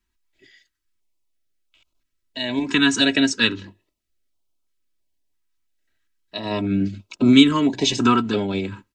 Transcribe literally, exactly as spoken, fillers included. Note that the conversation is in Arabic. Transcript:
آه، ممكن اسالك انا سؤال؟ آم، مين هو مكتشف الدورة الدموية؟